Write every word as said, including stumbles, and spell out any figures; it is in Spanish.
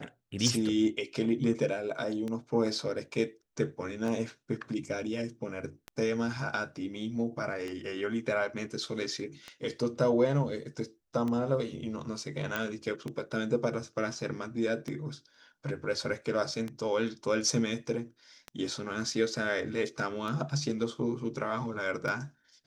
Y listo. Sí, es que li- literal hay unos profesores que te ponen a es- explicar y a exponer temas a, a ti mismo para e- ellos literalmente solo decir, esto está bueno, eh, esto está malo y, y no, no se queda nada, y que supuestamente para, para ser más didácticos, pero hay profesores que lo hacen todo el, todo el semestre y eso no es así, o sea, le estamos ha- haciendo su, su trabajo, la verdad.